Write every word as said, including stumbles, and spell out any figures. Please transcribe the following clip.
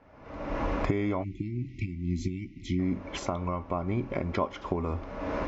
Tay Yong Kwang Thamizhavel G Sarangapani and George Collyer